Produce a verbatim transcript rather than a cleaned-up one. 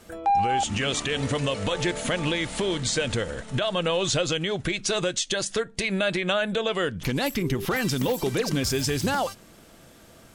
This just in from the budget-friendly food center. Domino's has a new pizza that's just thirteen ninety-nine delivered. Connecting to friends and local businesses is now